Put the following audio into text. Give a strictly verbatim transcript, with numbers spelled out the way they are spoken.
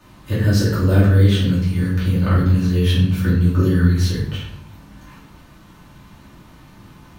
It has a collaboration with the European Organization for Nuclear Research.